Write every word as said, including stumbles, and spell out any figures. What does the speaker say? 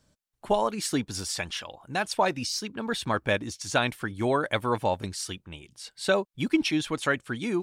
Quality sleep is essential, and that's why the Sleep Number Smart Bed is designed for your ever-evolving sleep needs. So you can choose what's right for you